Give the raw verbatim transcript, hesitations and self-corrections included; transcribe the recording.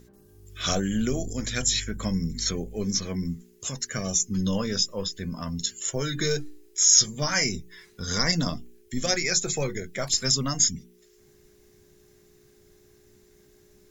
Hallo und herzlich willkommen zu unserem Podcast Neues aus dem Amt, Folge zwei. Rainer, wie war die erste Folge? Gab es Resonanzen?